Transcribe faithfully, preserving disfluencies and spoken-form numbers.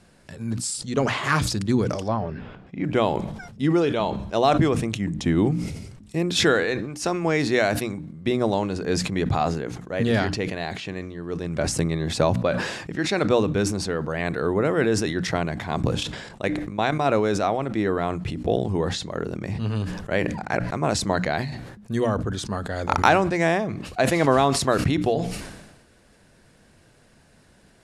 And it's you don't have to do it alone. You don't. You really don't. A lot of people think you do. And sure, in some ways, yeah, I think being alone is, is can be a positive, right? Yeah. If you're taking action and you're really investing in yourself. But if you're trying to build a business or a brand or whatever it is that you're trying to accomplish, like my motto is I want to be around people who are smarter than me, mm-hmm. right? I, I'm not a smart guy. You are a pretty smart guy, though. I don't think I am. I think I'm around smart people.